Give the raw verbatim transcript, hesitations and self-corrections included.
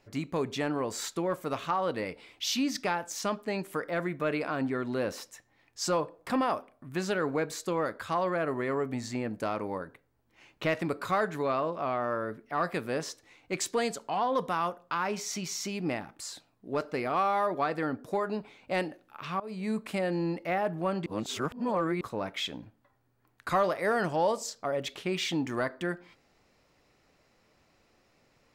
Depot General's store for the holiday. She's got something for everybody on your list. So come out, visit our web store at colorado railroad museum dot org. Kathy McCardwell, our archivist, explains all about I C C maps, what they are, why they're important, and how you can add one to your collection. Carla Ehrenholz, our education director,